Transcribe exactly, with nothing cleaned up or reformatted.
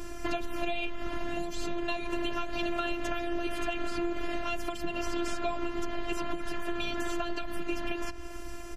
Just three. Also now that they have been in my entire lifetime, so as First Minister of Scotland, it's important for me to stand up for these principles.